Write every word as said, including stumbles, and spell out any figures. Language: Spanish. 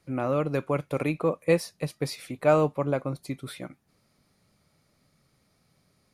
El gobernador de Puerto Rico es especificado por la Constitución.